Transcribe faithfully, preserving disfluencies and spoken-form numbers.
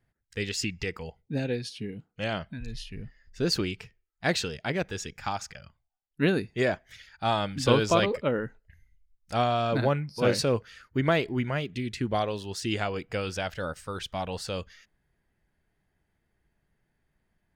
They just see Dickel. That is true. Yeah. That is true. So this week, actually, I got this at Costco. Really? Yeah. Um, so Both it's bottle, like or uh nah, one. Sorry. So we might we might do two bottles. We'll see how it goes after our first bottle. So